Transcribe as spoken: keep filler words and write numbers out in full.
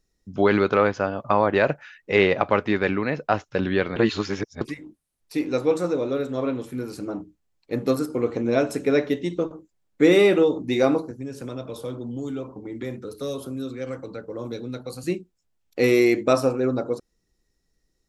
vuelve otra vez a, a variar eh, a partir del lunes hasta el viernes y sucesivamente. Sí, sí, las bolsas de valores no abren los fines de semana. Entonces, por lo general, se queda quietito. Pero digamos que el fin de semana pasó algo muy loco, me invento. Estados Unidos, guerra contra Colombia, alguna cosa así. Eh, vas a ver una cosa